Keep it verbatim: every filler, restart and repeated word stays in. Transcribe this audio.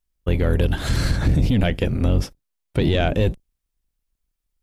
guarded. You're not getting those. But yeah, it